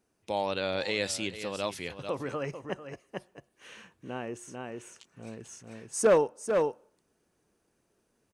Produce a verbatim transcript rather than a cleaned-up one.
ball at uh, A S C in Philadelphia. Oh, really? Oh, really? Nice, nice, nice, nice. So, so